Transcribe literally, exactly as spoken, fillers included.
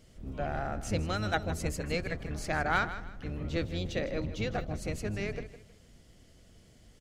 da Semana da Consciência Negra aqui no Ceará, que no dia vinte é, é o Dia da Consciência Negra.